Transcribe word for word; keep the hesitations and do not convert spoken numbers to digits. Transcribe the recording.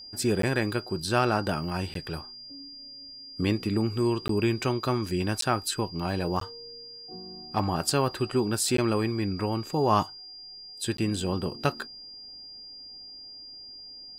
chi reng reng ka kut zala da ngai heklo min tilung nur turin tongkam vina chak chuak ngai lawa ama chawa thutluk na siam lawin min ron fowa chutin zol do tak